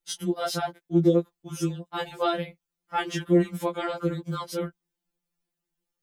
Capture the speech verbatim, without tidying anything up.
वस्तू आसात उदक, उजो आनी वारें हांचे कडेन फकाणां करीत ना चड.